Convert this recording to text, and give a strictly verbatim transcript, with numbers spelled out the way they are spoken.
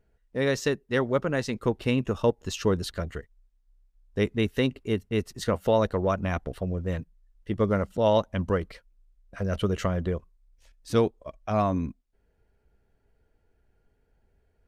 Like I said, they're weaponizing cocaine to help destroy this country. They they think it, it it's going to fall like a rotten apple from within. People are going to fall and break, and that's what they're trying to do. So, um,